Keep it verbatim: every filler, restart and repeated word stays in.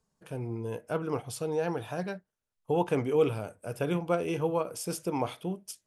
كان قبل ما الحصان يعمل حاجة هو كان بيقولها، أتاريهم بقى إيه هو system محطوط